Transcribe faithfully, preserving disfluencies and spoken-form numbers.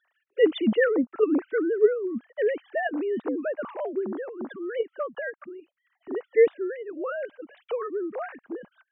Then she gently put me from the room, and I sat musing by the hall window until night fell darkly, and the fiercer night it was of storm and blackness.